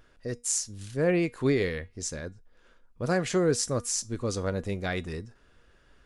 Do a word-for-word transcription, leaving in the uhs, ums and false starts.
"It's very queer," he said, "but I'm sure it's not because of anything I did."